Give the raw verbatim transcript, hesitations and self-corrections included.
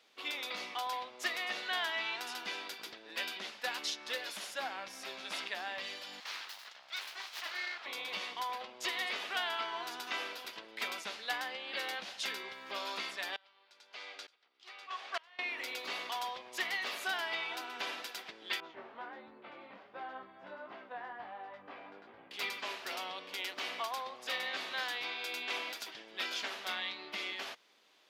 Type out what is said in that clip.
Here all day night, let me touch the stars in the sky. Be on the ground, cause I'm light up to fall down. Riding all the time, let your mind give up the fight. Keep on rocking all the night, let your mind give